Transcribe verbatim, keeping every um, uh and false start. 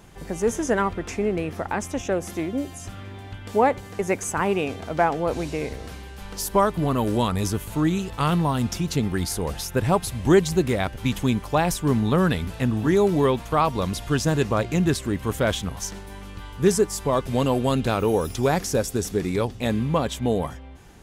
because this is an opportunity for us to show students what is exciting about what we do. Spark one oh one is a free online teaching resource that helps bridge the gap between classroom learning and real-world problems presented by industry professionals. Visit spark one oh one dot org to access this video and much more.